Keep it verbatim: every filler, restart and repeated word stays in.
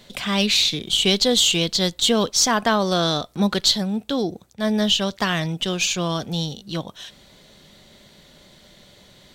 一开始学着学着就下到了某个程度，那那时候大人就说你有